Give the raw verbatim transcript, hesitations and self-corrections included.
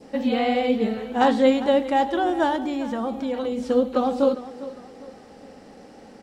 Vieille, âgée de quatre-vingt-dix ans, tire les sauts en saut.